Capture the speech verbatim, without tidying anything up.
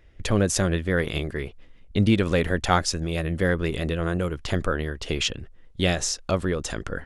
Her tone had sounded very angry. Indeed, of late, her talks with me had invariably ended on a note of temper and irritation. Yes, of real temper.